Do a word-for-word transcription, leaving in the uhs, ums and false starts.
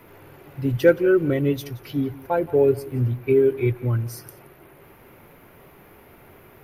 The juggler managed to keep five balls in the air at once.